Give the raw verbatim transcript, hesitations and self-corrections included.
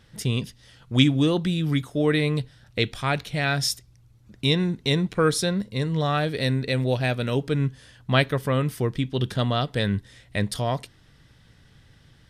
eighteenth, we will be recording a podcast in in person, in live, and, and we'll have an open microphone for people to come up and, and talk.